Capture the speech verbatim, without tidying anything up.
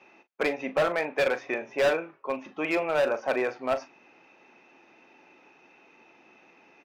principalmente residencial, constituye una de las áreas más